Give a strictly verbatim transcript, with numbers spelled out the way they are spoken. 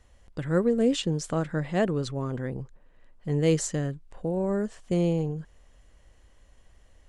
But her relations thought her head was wandering, and they said, "Poor thing."